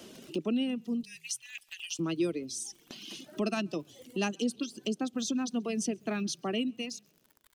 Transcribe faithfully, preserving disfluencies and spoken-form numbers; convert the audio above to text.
que ponen en el punto de vista de los mayores. Por tanto, la, estos, estas personas no pueden ser transparentes